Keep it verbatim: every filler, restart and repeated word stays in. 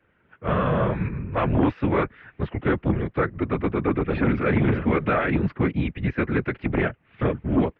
Амосова, насколько я помню, так, да-да-да-да-да, Аринского, да, Аринского и пятьдесят лет октября. Вот.